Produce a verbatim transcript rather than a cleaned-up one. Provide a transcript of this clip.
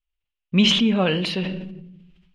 misligholdelse